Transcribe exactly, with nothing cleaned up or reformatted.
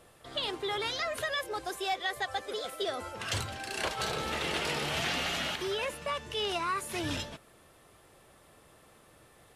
Ejemplo, le lanza las motosierras a Patricio. ¿Y esta qué hace?